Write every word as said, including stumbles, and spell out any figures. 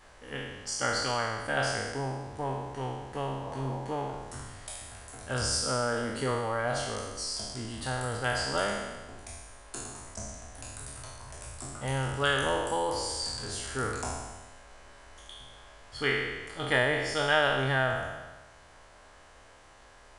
it starts going faster. Boom, boom, boom, boom, boom, boom. As uh, you kill more asteroids. D G timer is max delay. And play low pulse is true. Sweet. Okay, so now that we have